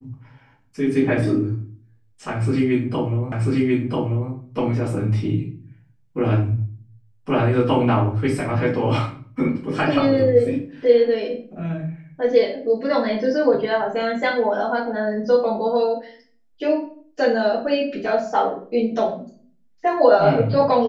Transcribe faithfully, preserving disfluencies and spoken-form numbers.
最最开始尝试去运动咯，尝试去运动咯，动一下身体，不然不然一直动脑会想到太多不太好的东对西。对对对，哎，而且我不懂诶，就是我觉得好像像我的话，可能做工过后就真的会比较少运动。像我做嗯工